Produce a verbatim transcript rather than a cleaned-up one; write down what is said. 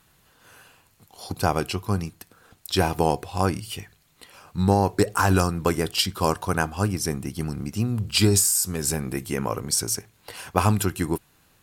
خوب توجه کنید، جوابهایی که ما به الان باید چی کار کنم های زندگیمون میدیم جسم زندگی ما رو میسازه. و همونطور که گفت